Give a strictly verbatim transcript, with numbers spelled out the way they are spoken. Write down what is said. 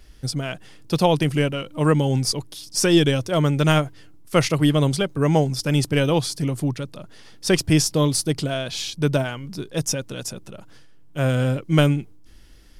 som är totalt influerade av Ramones och säger det att ja, men den här första skivan de släpper, Ramones, den inspirerade oss till att fortsätta. Sex Pistols, The Clash, The Damned, et cetera et cetera. Uh, men